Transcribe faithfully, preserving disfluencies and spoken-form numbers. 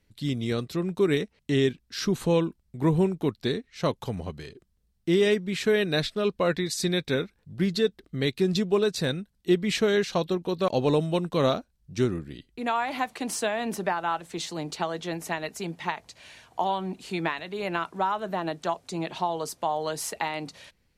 কি নিয়ন্ত্রণ করে এর সুফল গ্রহণ করতে সক্ষম হবে। এআই বিষয়ে ন্যাশনাল পার্টির সিনেটর ব্রিজেট ম্যাকেঞ্জি বলেছেন, এ বিষয়ে সতর্কতা অবলম্বন করা জরুরি। You know, I have concerns about artificial intelligence and its impact on humanity, and rather than adopting it holus bolus and